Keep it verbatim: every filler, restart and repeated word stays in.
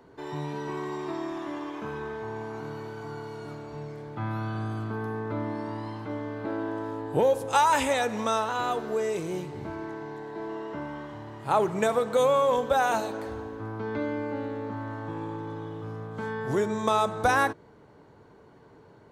Oh, if I had my way, I would never go back. With my back